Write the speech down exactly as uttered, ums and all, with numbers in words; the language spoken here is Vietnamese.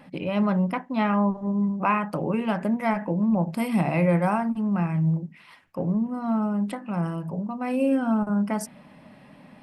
Chị em mình cách nhau ba tuổi là tính ra cũng một thế hệ rồi đó, nhưng mà cũng ờ, chắc là cũng có mấy uh, ca sĩ